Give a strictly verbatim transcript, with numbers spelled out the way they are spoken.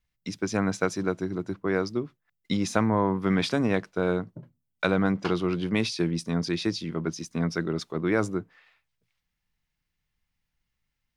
i specjalne stacje dla tych, dla tych pojazdów. I samo wymyślenie, jak te elementy rozłożyć w mieście, w istniejącej sieci wobec istniejącego rozkładu jazdy,